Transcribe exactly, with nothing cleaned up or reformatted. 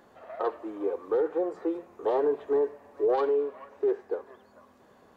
of the Emergency Management Warning System.